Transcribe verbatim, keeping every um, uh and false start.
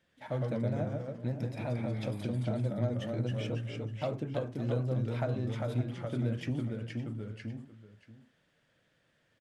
تحاول تعملها إن أنت تحاول تشخص إن أنت عندك معاك مشكلة ده في الشغل، تحاول تبدأ تنظم تحلل تفاصيل، تبدأ تشوف تبدأ تشوف